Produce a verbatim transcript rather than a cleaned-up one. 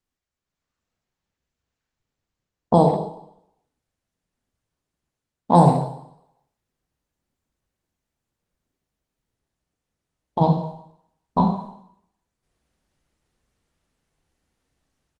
어, 어, 어, 어,